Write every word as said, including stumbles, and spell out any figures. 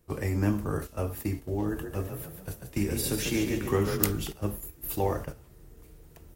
a member of the board of the Associated Grocers of Florida.